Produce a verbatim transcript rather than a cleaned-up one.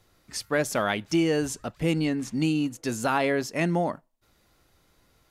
express our ideas, opinions, needs, desires, and more.